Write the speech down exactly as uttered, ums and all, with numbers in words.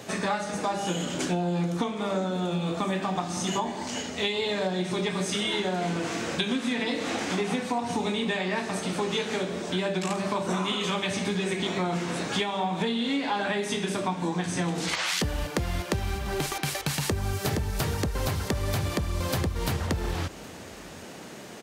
et cetera, ce qui se passe euh, comme, euh, comme étant participant. Et euh, il faut dire aussi euh, de mesurer les efforts fournis derrière, parce qu'il faut dire qu'il y a de grands efforts fournis. Je remercie toutes les équipes euh, qui ont veillé à la réussite de ce concours. Merci à vous.